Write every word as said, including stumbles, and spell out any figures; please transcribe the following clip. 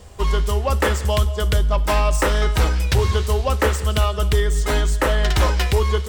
Put it to a test, but you better pass it. Put it to a test, man, I got disrespect. Put it